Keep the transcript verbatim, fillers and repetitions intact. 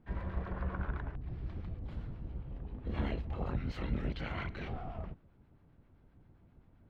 Life pawns under attack.